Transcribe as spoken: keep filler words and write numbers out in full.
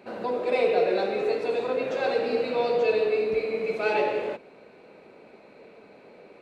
concreta dell'amministrazione provinciale di rivolgere, di, di, di fare